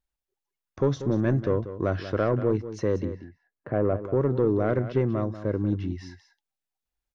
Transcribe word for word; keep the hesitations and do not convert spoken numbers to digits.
Post momento la ŝraŭboj cedis, kaj la pordo larĝe malfermiĝis.